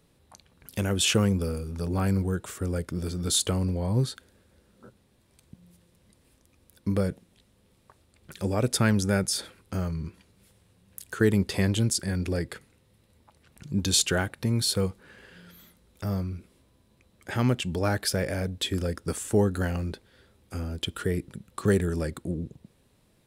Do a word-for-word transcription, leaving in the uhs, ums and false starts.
and I was showing the the line work for like the the stone walls. But a lot of times that's um, creating tangents and like distracting. So um, how much blacks I add to like the foreground uh, to create greater like